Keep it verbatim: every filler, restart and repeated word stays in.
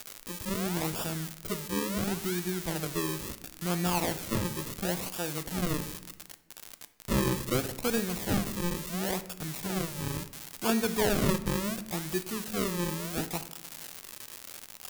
determination to do my duty by the beast, no matter who the stress I repose. It was this putting a halt to his walk and solitude, when the door opened and Dicky told me that the